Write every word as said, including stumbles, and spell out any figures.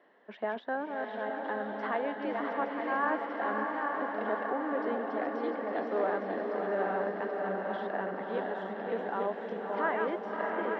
Recherche. Ähm, teilt diesen Podcast, ähm, guckt euch auch unbedingt die Artikel, also ähm, diese ganzen ähm, Ergebnisse auf die Zeit.